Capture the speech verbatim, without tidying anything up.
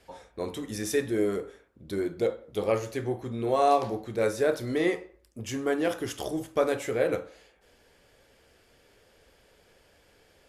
dans tout, ils essaient de, de, de, de rajouter beaucoup de noirs, beaucoup d'asiates, mais d'une manière que je trouve pas naturelle.